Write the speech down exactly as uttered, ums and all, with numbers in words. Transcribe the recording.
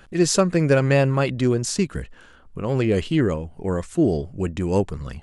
It is something that a man might do in secret, but only a hero or a fool would do openly.